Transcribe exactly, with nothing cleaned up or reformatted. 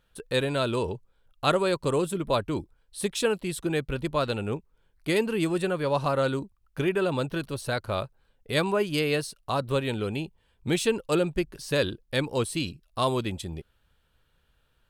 ఎరెనాలో అరవై ఒక్క రోజుల పాటు శిక్షణ తీసుకునే ప్రతిపాదనను కేంద్ర యువజన వ్యవహారాలు, క్రీడల మంత్రిత్వ శాఖ ఎంవైఏఎస్ ఆధ్వర్యంలోని మిషన్ ఒలింపిక్ సెల్ ఎంఒసి ఆమోదించింది.